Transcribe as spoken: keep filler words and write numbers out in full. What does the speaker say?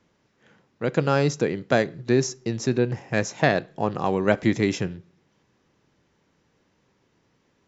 recognise the impact this incident has had on our reputation